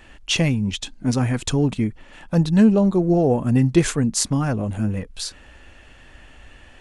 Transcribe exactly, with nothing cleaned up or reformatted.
changed, as I have told you, and no longer wore an indifferent smile on her lips.